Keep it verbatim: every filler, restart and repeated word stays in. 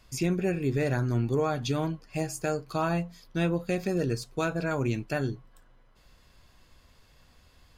En diciembre Rivera nombró a John Herstal Coe nuevo jefe de la Escuadra Oriental.